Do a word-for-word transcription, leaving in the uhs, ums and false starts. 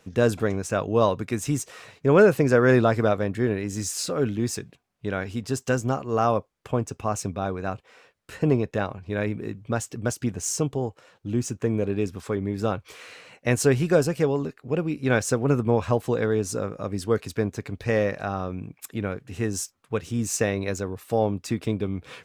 does bring this out well, because he's, you know, one of the things I really like about Van Drunen is he's so lucid. You know, he just does not allow a point to pass him by without pinning it down. You know, it must it must be the simple, lucid thing that it is before he moves on. And so he goes, okay, well, look, what do we, you know, so one of the more helpful areas of, of his work has been to compare, um, you know, his, what he's saying as a reformed two kingdom